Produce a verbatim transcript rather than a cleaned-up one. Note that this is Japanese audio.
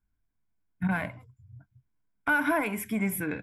はい。あ、はい、好きです。